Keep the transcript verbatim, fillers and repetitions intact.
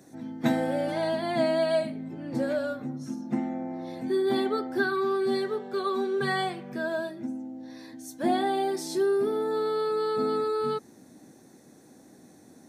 Angels, they will come, they will go make us special.